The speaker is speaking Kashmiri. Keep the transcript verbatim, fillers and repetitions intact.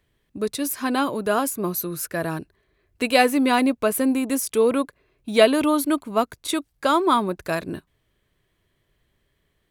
بہٕ چھس ہناہ اداس محسوس کران تکیاز میانہ پسندیدٕ سٹورک یلہٕ روزنک وقت چھ کم آمت کرنہٕ۔